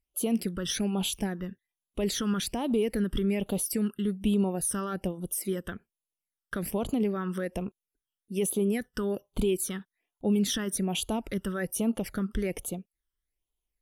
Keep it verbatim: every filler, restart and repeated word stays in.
оттенки в большом масштабе. В большом масштабе это, например, костюм любимого салатового цвета. Комфортно ли вам в этом? Если нет, то третье. Уменьшайте масштаб этого оттенка в комплекте.